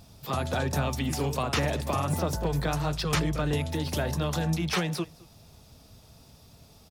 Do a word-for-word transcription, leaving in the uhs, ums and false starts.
Fragt Alter, wieso war der Advanced? Das Bunker hat schon überlegt, dich gleich noch in die Train zu